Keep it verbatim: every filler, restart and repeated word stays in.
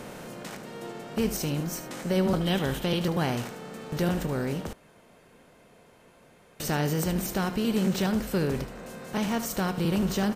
It seems they will never fade away. Don't worry. Exercises and stop eating junk food. I have stopped eating junk